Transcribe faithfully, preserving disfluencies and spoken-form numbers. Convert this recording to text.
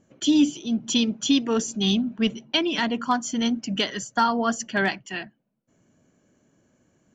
Tease in Tim Tebow's name with any other consonant to get a Star Wars character.